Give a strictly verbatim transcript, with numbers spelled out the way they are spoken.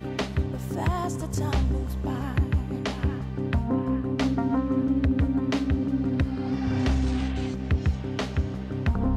The faster time moves by,